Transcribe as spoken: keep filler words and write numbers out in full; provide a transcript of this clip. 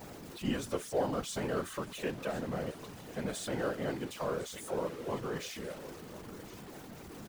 He is the former singer for Kid Dynamite and the singer and guitarist for Lagracia.